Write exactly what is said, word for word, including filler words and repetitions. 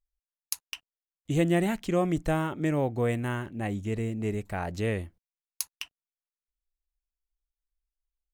Ihenya rĩa kilomita mĩrongo ĩna na igĩrĩ nĩ rĩkanje.